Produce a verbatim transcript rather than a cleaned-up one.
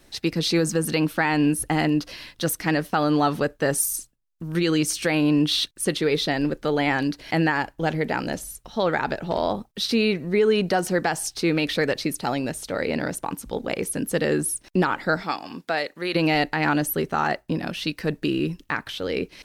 because she was visiting friends and just kind of fell in love with this really strange situation with the land. And that led her down this whole rabbit hole. She really does her best to make sure that she's telling this story in a responsible way, since it is not her home. But reading it, I honestly thought, you know, she could be actually